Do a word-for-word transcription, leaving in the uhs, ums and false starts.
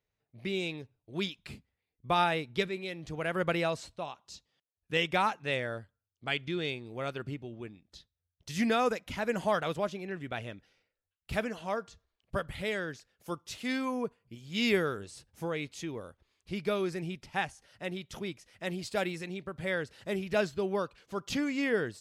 being weak, by giving in to what everybody else thought. They got there by doing what other people wouldn't. Did you know that Kevin Hart, I was watching an interview by him, Kevin Hart prepares for two years for a tour. He goes and he tests and he tweaks and he studies and he prepares and he does the work for two years